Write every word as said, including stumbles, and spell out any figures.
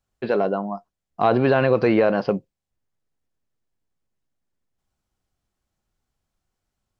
चला जाऊंगा। आज भी जाने को तैयार है सब।